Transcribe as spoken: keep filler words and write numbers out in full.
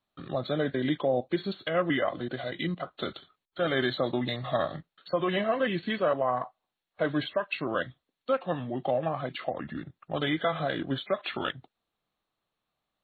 或者你哋呢個 business area 你哋係 impacted， 即係你哋受到影響。受到影響嘅意思就係話係 restructuring， 即係佢唔會講話係裁員，我哋依家係 restructuring。